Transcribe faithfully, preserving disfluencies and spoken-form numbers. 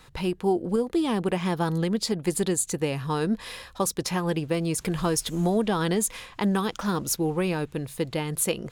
People will be able to have unlimited visitors to their home. Hospitality venues can host more diners and nightclubs will reopen for dancing.